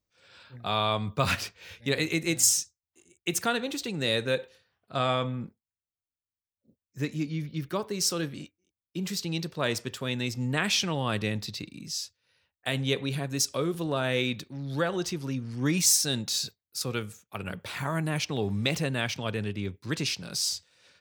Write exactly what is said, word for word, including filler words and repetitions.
Um, but you know, it, it's it's kind of interesting there that um, that you, you've you've got these sort of interesting interplays between these national identities, and yet we have this overlaid, relatively recent sort of, I don't know, paranational or meta-national identity of Britishness